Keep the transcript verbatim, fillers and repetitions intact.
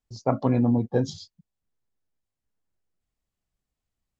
Se están poniendo muy tensos.